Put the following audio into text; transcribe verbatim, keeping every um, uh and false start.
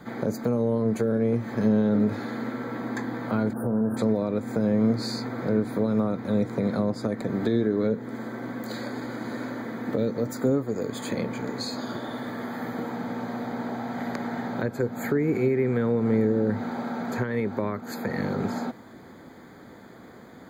It's been a long journey, and I've changed a lot of things. There's really not anything else I can do to it. But let's go over those changes. I took three eighty millimeter tiny box fans